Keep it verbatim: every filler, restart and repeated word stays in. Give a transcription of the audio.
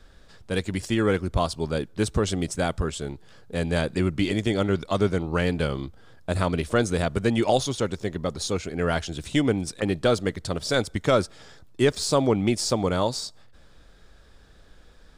that it could be theoretically possible that this person meets that person, and that it would be anything under other than random at how many friends they have. But then you also start to think about the social interactions of humans, and it does make a ton of sense, because if someone meets someone else,